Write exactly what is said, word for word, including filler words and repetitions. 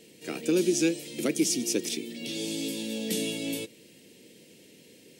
K televize dva tisíce tři.